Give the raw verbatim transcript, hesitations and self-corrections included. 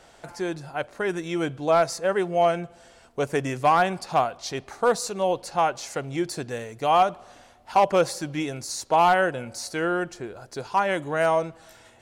I pray that you would bless everyone with a divine touch, a personal touch from you today. God, help us to be inspired and stirred to, to higher ground